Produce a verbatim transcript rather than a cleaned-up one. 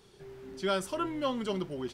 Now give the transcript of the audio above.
지금 한 서른 명 정도 보고 계시